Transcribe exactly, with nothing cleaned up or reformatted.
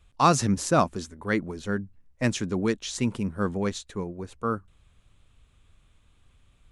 Oz himself is the great wizard," answered the witch, sinking her voice to a whisper.